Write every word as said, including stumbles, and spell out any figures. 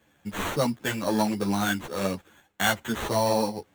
something along the lines of after Saul